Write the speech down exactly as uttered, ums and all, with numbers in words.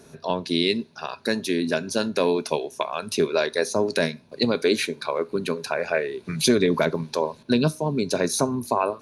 案件嚇，跟住引申到逃犯條例嘅修訂，因為俾全球嘅觀眾睇係唔需要了解咁多。另一方面就係深化咯，